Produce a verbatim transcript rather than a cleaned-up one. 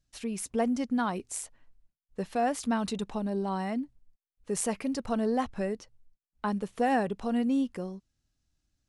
three splendid knights, the first mounted upon a lion, the second upon a leopard, and the third upon an eagle.